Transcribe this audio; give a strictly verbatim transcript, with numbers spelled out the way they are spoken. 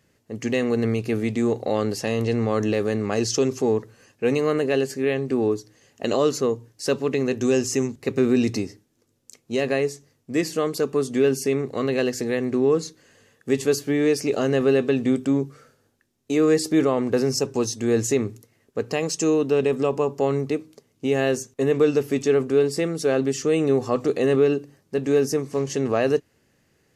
and today I'm going to make a video on the CyanogenMod Mod eleven Milestone four running on the Galaxy Grand Duos and also supporting the dual SIM capabilities. Yeah guys, this ROM supports dual SIM on the Galaxy Grand Duos, which was previously unavailable due to E O S P ROM doesn't support dual SIM. But thanks to the developer Pontyp, he has enabled the feature of dual SIM, so I'll be showing you how to enable the dual SIM function via the